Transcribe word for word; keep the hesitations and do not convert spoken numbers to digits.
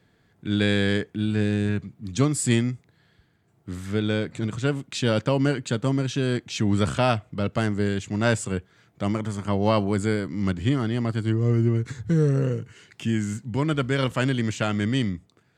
לג'ון סין, ואני חושב, כשאתה אומר, כשאתה אומר שכשהוא זכה ב-אלפיים שמונה עשרה, אתה אומר את עצמך, וואו, איזה מדהים, אני אמרתי את זה, כי בוא נדבר על פיינלים משעממים.